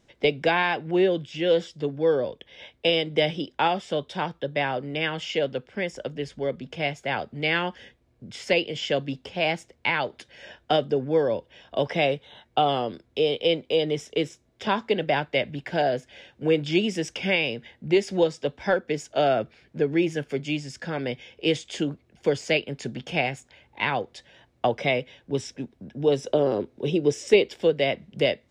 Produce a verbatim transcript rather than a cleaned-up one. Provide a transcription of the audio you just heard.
that God will judge the world, and that he also talked about, now shall the prince of this world be cast out. Now Satan shall be cast out of the world. Okay. Um, and, and, and it's, it's talking about that because when Jesus came, this was the purpose of the reason for Jesus coming, is to, for Satan to be cast out. Okay. Was, was, um, he was sent for that, that,